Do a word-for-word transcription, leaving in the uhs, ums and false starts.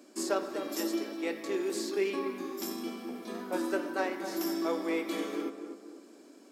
Something just to get to sleep, 'cause the nights are way too